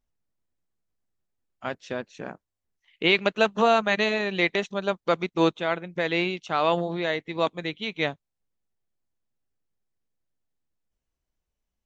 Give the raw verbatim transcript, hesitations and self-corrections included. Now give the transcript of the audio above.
अच्छा अच्छा। एक मतलब अ, मैंने लेटेस्ट मतलब अभी दो चार दिन पहले ही छावा मूवी आई थी, वो आपने देखी है क्या?